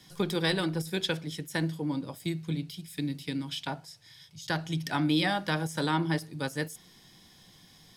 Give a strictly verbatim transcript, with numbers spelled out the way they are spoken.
kulturelle und das wirtschaftliche Zentrum und auch viel Politik findet hier noch statt. Die Stadt liegt am Meer, Dar es Salaam heißt übersetzt